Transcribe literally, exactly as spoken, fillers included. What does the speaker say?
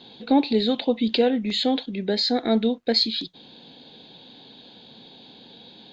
Elle fréquente les eaux tropicales du centre du bassin Indo-Pacifique.